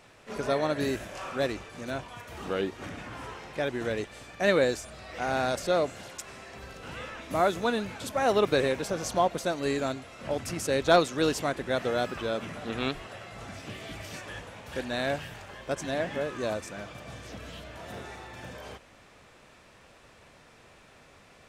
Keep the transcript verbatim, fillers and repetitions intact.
because I want to be ready, you know? Right. Got to be ready. Anyways, uh, so Mars winning just by a little bit here. Just has a small percent lead on old T-Sage. That was really smart to grab the rapid jab. Mm-hmm. Good nair. That's nair, right? Yeah, it's nair.